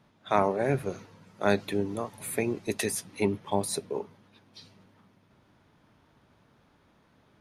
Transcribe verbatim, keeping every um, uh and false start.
However, I do not think it is impossible.